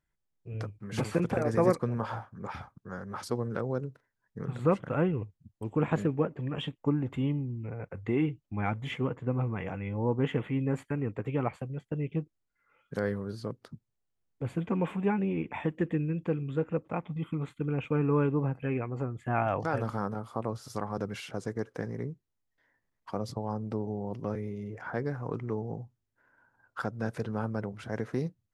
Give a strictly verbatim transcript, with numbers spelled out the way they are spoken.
طب مم. مش بس المفروض انت حاجة زي دي يعتبر تكون مح... مح... محسوبة من الأول؟ يقول لك مش بالظبط، عارف. ايوه. ويكون مم. حاسب وقت مناقشه كل تيم آه، قد ايه، وما يعديش الوقت ده مهما، يعني هو باشا في ناس تانية، انت تيجي على حساب ناس تانية كده. أيوه بالظبط. بس انت المفروض يعني حته ان انت المذاكره بتاعته دي خلصت منها شويه، اللي هو يا دوب هتراجع مثلا ساعه او لا حاجه. أنا أنا خلاص الصراحة ده مش هذاكر تاني ليه. خلاص هو عنده والله حاجة هقول له خدناها في المعمل ومش عارف ايه،